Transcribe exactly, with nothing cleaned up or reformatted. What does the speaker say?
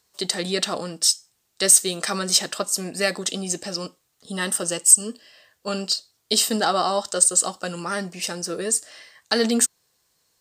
detaillierter und deswegen kann man sich halt trotzdem sehr gut in diese Person hineinversetzen. Und ich finde aber auch, dass das auch bei normalen Büchern so ist. Allerdings